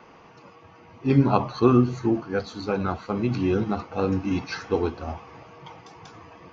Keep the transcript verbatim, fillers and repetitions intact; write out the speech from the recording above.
Im April flog er zu seiner Familie nach Palm Beach, Florida.